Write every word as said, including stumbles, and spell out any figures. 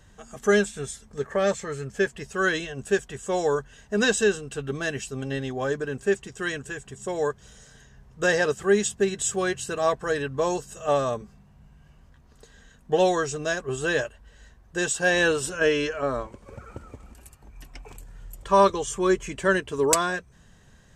For instance, the Chryslers in fifty-three and fifty-four, and this isn't to diminish them in any way, but in fifty-three and fifty-four, they had a three-speed switch that operated both um, blowers, and that was it. This has a uh, toggle switch. You turn it to the right,